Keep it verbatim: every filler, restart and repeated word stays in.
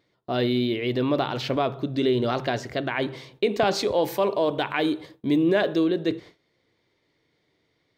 ay ciidamada al-shabaab ku dileen oo halkaas ka dhacay intaasi oo fal oo dhacay midna dawladda